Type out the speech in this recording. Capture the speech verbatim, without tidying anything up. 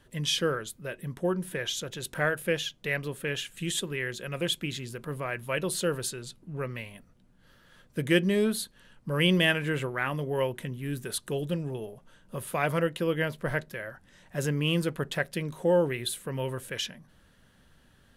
ensures that important fish such as parrotfish, damselfish, fusiliers, and other species that provide vital services remain. The good news? Marine managers around the world can use this golden rule of five hundred kilograms per hectare as a means of protecting coral reefs from overfishing.